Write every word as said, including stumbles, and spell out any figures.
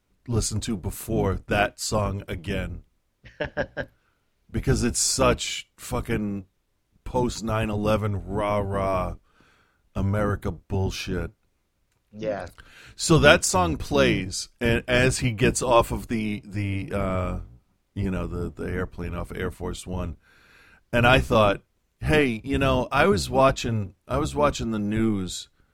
listen to before that song again. Because it's such fucking post nine eleven rah-rah America bullshit. Yeah. So that song plays, and as he gets off of the, the uh, you know, the, the airplane off Air Force One, and I thought, hey, you know, I was watching I was watching the news